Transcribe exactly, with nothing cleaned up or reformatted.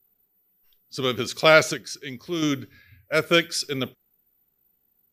Some of his classics include Ethics in the